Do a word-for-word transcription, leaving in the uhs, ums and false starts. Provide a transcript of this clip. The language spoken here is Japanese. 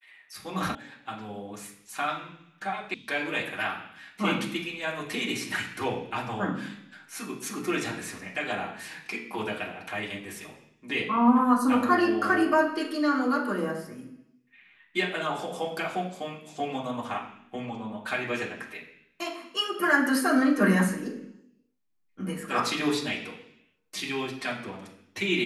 そこの、あの、さんかげついっかいぐらいから定期はい。的にあの手入れしないと、あの、はい。すぐ、すぐ取れちゃうんですよね。だから、結構だから大変ですよ。で、ああ、そあの狩り、狩りの、場的なのが取れやすい。いや、あの、ほ本か、本、本、本物の歯、本物の狩り場じゃなくて、え、インプラントしたのに取れやすいんですか？だから治療しないと。治療をちゃんとあの手入